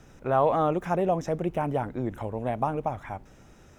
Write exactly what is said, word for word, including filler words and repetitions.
แล้วลูกค้าได้ลองใช้บริการอย่างอื่นของโรงแรมบ้างหรือเปล่าครับ